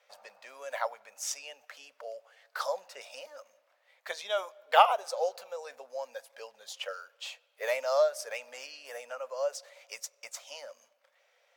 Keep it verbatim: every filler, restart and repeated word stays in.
has been doing, how we've been seeing people come to him. Because, you know, God is ultimately the one that's building his church. It ain't us, it ain't me, it ain't none of us. It's it's him.